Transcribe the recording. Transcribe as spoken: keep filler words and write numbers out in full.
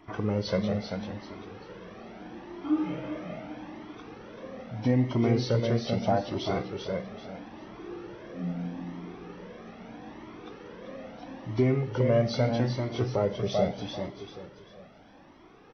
commence sentence. Dem commence sentence in five percent. Dem commence sentence to five percent.